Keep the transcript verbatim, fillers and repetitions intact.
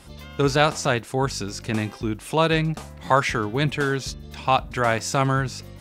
Those outside forces can include flooding, harsher winters, hot, dry summers,